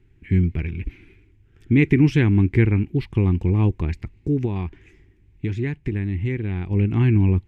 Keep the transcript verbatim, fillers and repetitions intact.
ympärille. Mietin useamman kerran, uskallanko laukaista kuvaa. Jos jättiläinen herää, olen ainoalla